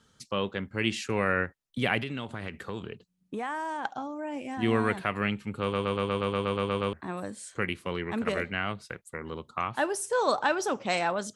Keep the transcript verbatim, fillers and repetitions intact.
spoke, I'm pretty sure. Yeah, I didn't know if I had COVID. Yeah. Oh, right. Yeah. You were yeah. recovering from COVID. I was pretty fully recovered now, except for a little cough. I was still, I was okay. I was